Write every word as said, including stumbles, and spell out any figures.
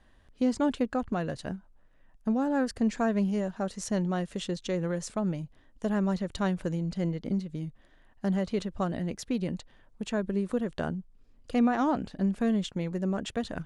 He has not yet got my letter, and while I was contriving here how to send my officious gaoleress from me, that I might have time for the intended interview, and had hit upon an expedient, which I believe would have done, came my aunt, and furnished me with a much better.